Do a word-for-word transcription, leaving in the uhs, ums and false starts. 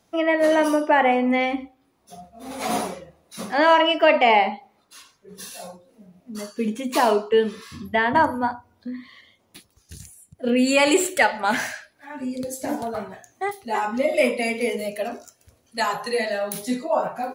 ഇങ്ങനെയല്ലല്ലോ അമ്മ പറയുന്നേ. അത് ഉറങ്ങിക്കോട്ടെ, പിടിച്ച് ചവിട്ട്. ഇതാണ് അമ്മ, റിയലിസ്റ്റ് അമ്മ. റിയലിസ്റ്റ് അമ്മ തന്നെ. രാവിലെ ലേറ്റ് ആയിട്ട് എഴുന്നേക്കണം, രാത്രി അല്ല ഉച്ചക്ക് ഉറക്കം.